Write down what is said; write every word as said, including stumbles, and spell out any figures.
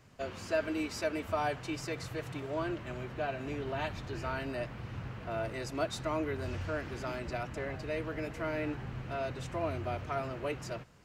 seventy seventy-five T six fifty-one, and we've got a new latch design that uh, is much stronger than the current designs out there, and today we're going to try and uh, destroy them by piling weights up.